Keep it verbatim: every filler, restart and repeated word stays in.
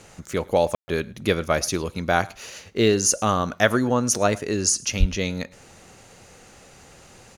feel qualified to give advice to looking back, is um, everyone's life is changing